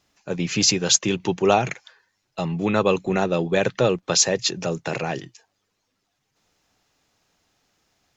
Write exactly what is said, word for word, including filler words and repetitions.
Edifici d'estil popular, amb una balconada oberta al passeig del Terrall.